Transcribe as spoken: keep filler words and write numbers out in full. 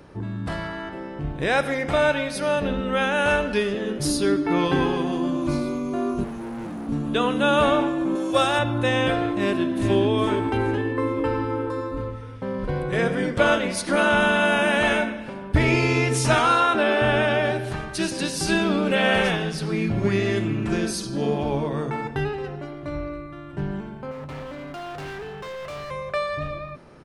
Everybody's running round in circles, don't know what they're headed for. Everybody's crying peace on earth just as soon as we win this war.